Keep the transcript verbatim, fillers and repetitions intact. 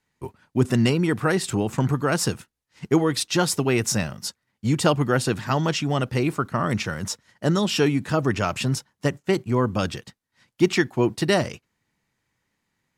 with the Name Your Price tool from Progressive. It works just the way it sounds. You tell Progressive how much you want to pay for car insurance, and they'll show you coverage options that fit your budget. Get your quote today